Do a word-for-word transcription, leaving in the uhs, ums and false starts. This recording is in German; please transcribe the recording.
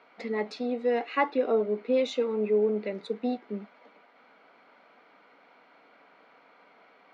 Alternative hat die Europäische Union denn zu bieten?